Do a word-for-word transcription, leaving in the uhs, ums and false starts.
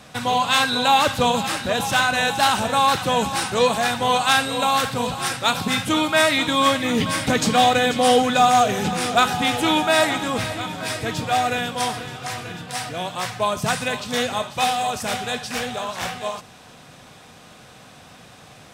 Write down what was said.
معلا تو پسر زهرا تو روح معلا تو وقتی تو میدونی تکرار مولای وقتی تو میدونی تکرار مولا یا عباس ادرکنی عباس ادرکنی یا عباس